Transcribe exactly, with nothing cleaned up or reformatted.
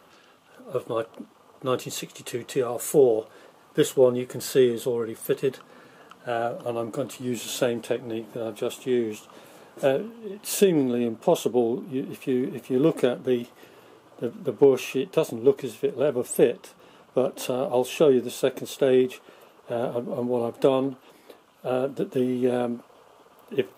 of my nineteen sixty-two T R four. This one you can see is already fitted, uh, and I'm going to use the same technique that I've just used. Uh, it's seemingly impossible. You, if you if you look at the, the the bush, it doesn't look as if it'll ever fit. But uh, I'll show you the second stage uh, and, and what I've done. Uh, that the um, if